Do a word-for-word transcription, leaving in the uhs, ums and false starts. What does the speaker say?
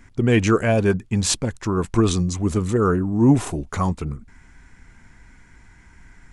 The Major added, "Inspector of Prisons," with a very rueful countenance.